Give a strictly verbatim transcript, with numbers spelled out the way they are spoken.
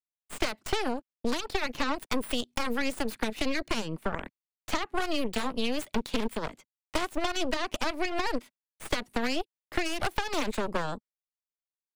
Step two, link your accounts and see every subscription you're paying for. Tap one you don't use and cancel it. That's money back every month. Step three, create a financial goal.